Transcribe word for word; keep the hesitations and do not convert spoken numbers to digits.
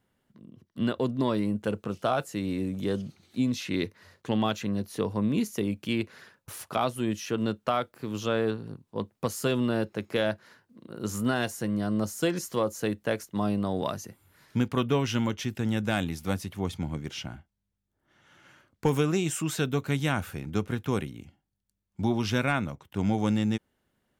не одної інтерпретації, є інші тлумачення цього місця, які вказують, що не так вже от пасивне таке знесення насильства цей текст має на увазі. Ми продовжимо читання далі з двадцять восьмого вірша. «Повели Ісуса до Каяфи, до приторії. Був уже ранок, тому вони не